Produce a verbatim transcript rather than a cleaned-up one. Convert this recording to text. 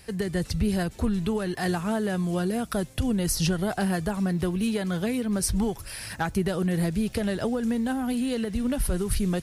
تنددت بها كل دول العالم ولاقت تونس جراءها دعما دوليا غير مسبوق. اعتداء إرهابي كان الأول من نوعه الذي ينفذ في